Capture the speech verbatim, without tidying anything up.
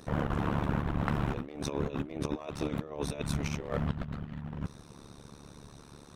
It means a, it means a lot to the girls, that's for sure.